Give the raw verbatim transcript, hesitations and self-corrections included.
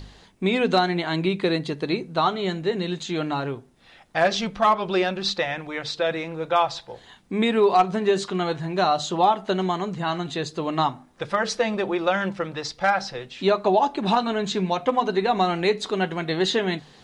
మీరు దానిని అంగీకరించితిరి, దాని యందే నిలిచి ఉన్నారు. As you probably understand, we are studying the gospel. మీరు అర్థం చేసుకున్న విధంగా సువార్తను మనం ధ్యానం చేస్తూ ఉన్నాం. The first thing that we learn from this passage, ఈ యొక్క వాక్య భాగం నుంచి మొట్టమొదటిగా మనం నేర్చుకున్నటువంటి విషయం